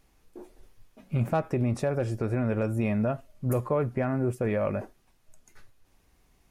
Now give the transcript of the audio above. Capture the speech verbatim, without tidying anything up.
Infatti l'incerta situazione dell'azienda bloccò il piano industriale.